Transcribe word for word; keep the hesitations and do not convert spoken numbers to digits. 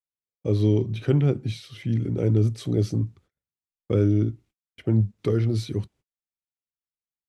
Also, die können halt nicht so viel in einer Sitzung essen, weil ich meine, Deutschland ist ja auch